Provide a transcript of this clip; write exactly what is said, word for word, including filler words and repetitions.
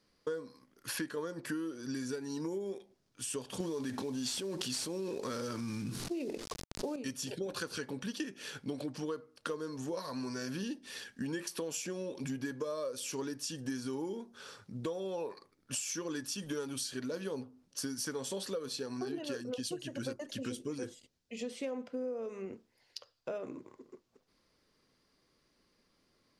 fait quand même que les animaux se retrouvent dans des conditions qui sont euh, oui, oui. éthiquement très très compliquées. Donc on pourrait quand même voir, à mon avis, une extension du débat sur l'éthique des zoos dans, sur l'éthique de l'industrie de la viande. C'est, c'est dans ce sens-là aussi, à mon oui, avis, qu'il y a une question qui peut, qui peut je, se poser. Je, je suis un peu... Euh, euh,